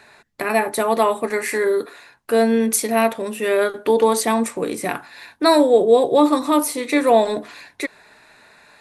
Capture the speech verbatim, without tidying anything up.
打打交道，或者是跟其他同学多多相处一下。那我我我很好奇，这种